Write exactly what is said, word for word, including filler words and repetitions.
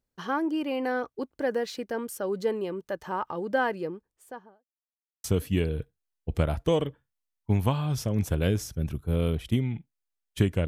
जहाङ्गीरेण उत्प्रदर्शितं सौजन्यं तथा औदार्यं सः să fie operator, cumva s-au înțeles, pentru că știm cei care